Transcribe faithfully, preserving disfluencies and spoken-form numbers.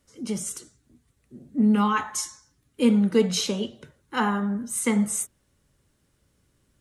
just not in good shape um, since